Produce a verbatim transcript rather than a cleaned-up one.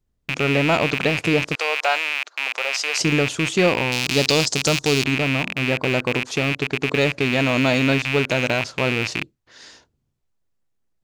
un problema? ¿O tú crees que ya está todo tan, como por así decirlo, sucio, o ya todo está tan podrido, ¿no? O ya con la corrupción, ¿tú que tú crees que ya no, no hay, no hay vuelta atrás o algo así?